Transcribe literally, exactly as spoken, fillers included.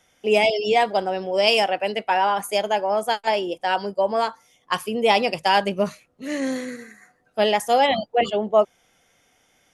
calidad de vida cuando me mudé y de repente pagaba cierta cosa y estaba muy cómoda, a fin de año que estaba tipo con la soga en el cuello un poco.